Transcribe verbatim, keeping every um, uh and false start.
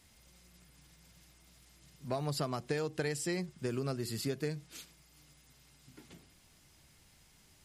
Vamos a Mateo trece, del uno al diecisiete.